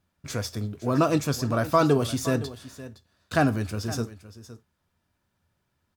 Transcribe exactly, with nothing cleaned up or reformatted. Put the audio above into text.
interesting. Well, not interesting, but I found it what she said kind of interesting. It says,